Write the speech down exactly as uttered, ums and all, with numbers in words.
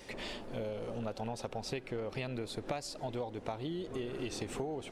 Euh, on a tendance à penser que rien ne se passe en dehors de Paris et, et c'est faux.